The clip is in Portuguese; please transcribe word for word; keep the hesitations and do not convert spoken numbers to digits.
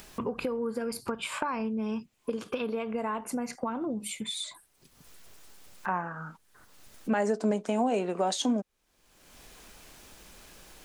O que eu uso é o Spotify, né? Ele, ele é grátis, mas com anúncios. Ah, mas eu também tenho ele, eu gosto muito.